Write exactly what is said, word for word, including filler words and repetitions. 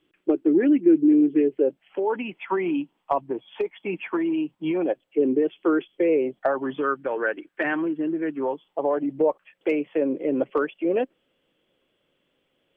But the really good news is that forty-three of the sixty-three units in this first phase are reserved already. Families, individuals have already booked space in, in the first unit.